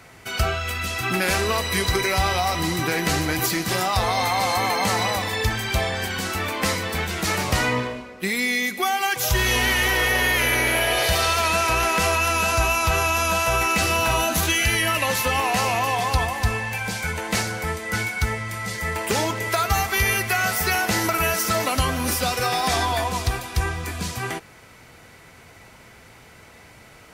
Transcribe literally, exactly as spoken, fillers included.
nella più grande immensità di quella scia. Sì, io lo so, tutta la vita sempre sola non sarò.